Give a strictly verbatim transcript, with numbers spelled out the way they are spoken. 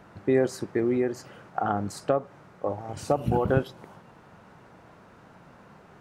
pairs, superiors, and stub uh, sub borders